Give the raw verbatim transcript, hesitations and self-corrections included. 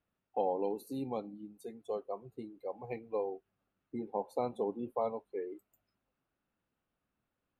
何老師問現正在錦田錦興路，勸學生早啲返屋企